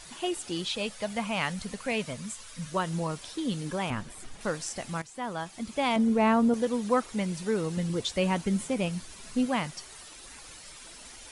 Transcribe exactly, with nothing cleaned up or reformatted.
A hasty shake of the hand to the Cravens, and one more keen glance, first at Marcella, and then round the little workman's room in which they had been sitting, he went.